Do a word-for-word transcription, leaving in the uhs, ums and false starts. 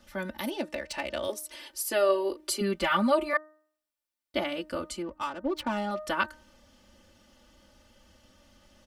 from any of their titles. So to download your day, go to audible trial dot com